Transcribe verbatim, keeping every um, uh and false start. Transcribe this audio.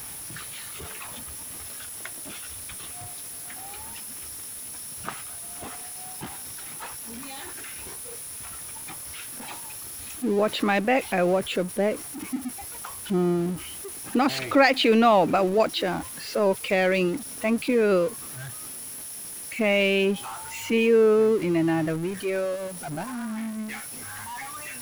You watch my back, I watch your back. Mm. Not scratch, you know, but watch. Uh, so caring. Thank you. Okay, see you in another video. Bye bye.